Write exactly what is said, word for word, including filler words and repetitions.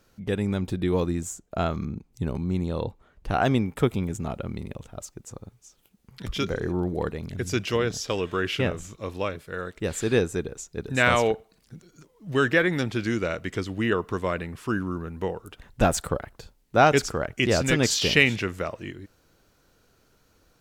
getting them to do all these, um, you know, menial. Ta- I mean, cooking is not a menial task. It's, a, it's, it's just, very rewarding. And, it's a joyous uh, celebration yes. of, of life, Eric. Yes, it is. It is. It is. Now, we're getting them to do that because we are providing free room and board. That's correct. That's it's, correct. It's yeah, an it's an exchange. exchange of value.